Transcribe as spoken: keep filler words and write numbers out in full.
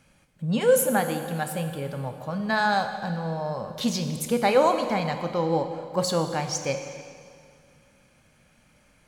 ニュースまでいきませんけれども、こんなあの記事見つけたよみたいなことをご紹介して、